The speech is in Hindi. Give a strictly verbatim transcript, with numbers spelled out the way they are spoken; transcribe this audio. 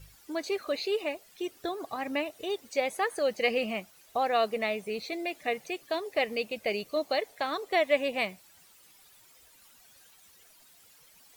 मुझे खुशी है कि तुम और मैं एक जैसा सोच रहे हैं और ऑर्गेनाइजेशन में खर्चे कम करने के तरीकों पर काम कर रहे हैं।